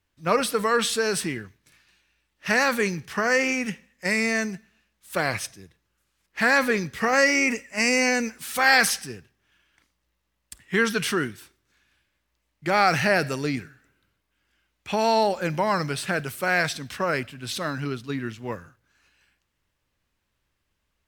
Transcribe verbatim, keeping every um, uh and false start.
Notice the verse says here, having prayed and fasted. Having prayed and fasted. Here's the truth. God had the leader. Paul and Barnabas had to fast and pray to discern who his leaders were.